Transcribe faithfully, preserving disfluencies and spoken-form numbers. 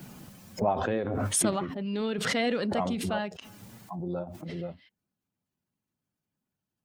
صباح الخير. صباح النور، بخير وانت كيفك؟ الحمد لله الحمد لله.